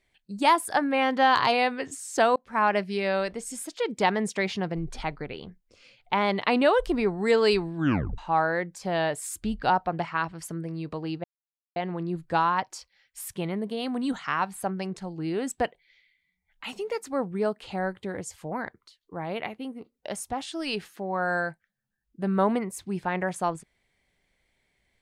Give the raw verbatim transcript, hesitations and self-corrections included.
Yes, Amanda, I am so proud of you. This is such a demonstration of integrity. And I know it can be really, really hard to speak up on behalf of something you believe in when you've got skin in the game, when you have something to lose. But I think that's where real character is formed, right? I think especially for the moments we find ourselves